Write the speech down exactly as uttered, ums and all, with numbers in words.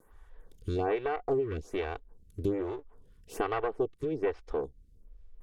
লাইলা আৰু ৰাছিয়া দুয়ো চানাবাছতকৈ জ্যেষ্ঠ।